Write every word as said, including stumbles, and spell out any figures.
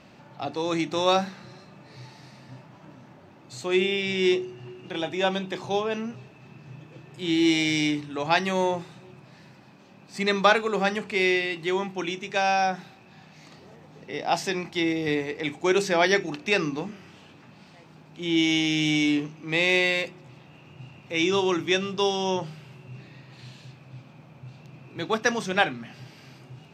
a todos y todas. Soy relativamente joven y los años, sin embargo, los años que llevo en política eh, hacen que el cuero se vaya curtiendo y me he ido volviendo, me cuesta emocionarme.